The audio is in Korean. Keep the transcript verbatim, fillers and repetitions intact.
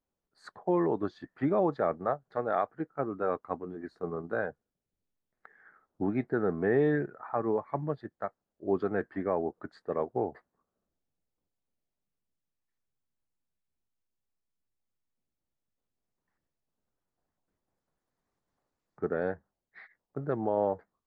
스콜 오듯이 비가 오지 않나? 전에 아프리카를 내가 가본 적이 있었는데, 우기 때는 매일 하루 한 번씩 딱 오전에 비가 오고 그치더라고. 그래. 근데 뭐,